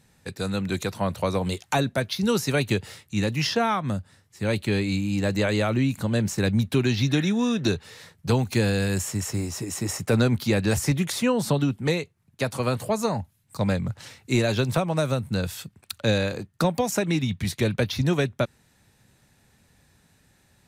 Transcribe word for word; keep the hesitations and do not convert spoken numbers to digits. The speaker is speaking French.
C'est un homme de quatre-vingt-trois ans, mais Al Pacino, c'est vrai qu'il a du charme. C'est vrai qu'il a derrière lui, quand même, c'est la mythologie d'Hollywood. Donc, euh, c'est, c'est, c'est, c'est un homme qui a de la séduction, sans doute, mais quatre-vingt-trois ans, quand même. Et la jeune femme en a vingt-neuf. Euh, qu'en pense Amélie, puisque Al Pacino va être pas...